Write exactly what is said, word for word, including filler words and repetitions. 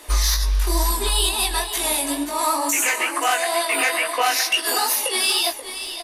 Oublier ma peine immense.